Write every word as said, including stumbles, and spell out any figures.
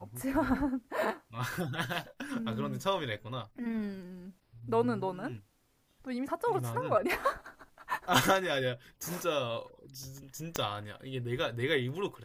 없지만. 아, 그런데 처음이라 했구나. 음. 너는 너는? 음. 너 이미 사적으로 친한 거 아니야? 아니 아니야. 진짜 진, 진짜 아니야. 이게 내가 내가 일부러 그래.